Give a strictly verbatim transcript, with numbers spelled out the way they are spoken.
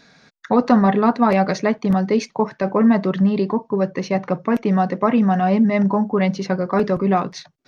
Ottomar Ladva jagas Lätimaal teist kohta kolme turniiri kokkuvõttes jätkab Baltimaade parimana M M-konkurentsis aga Kaido Külaots.